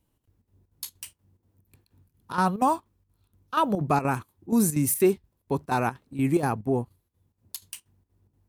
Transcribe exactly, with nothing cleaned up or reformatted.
Anọ amụbara ụzọ ise pụtara iri abụọ.